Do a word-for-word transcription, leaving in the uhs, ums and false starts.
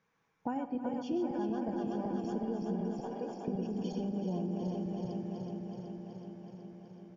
По этой причине Канада хотела бы серьезно рассмотреть промежуточные варианты.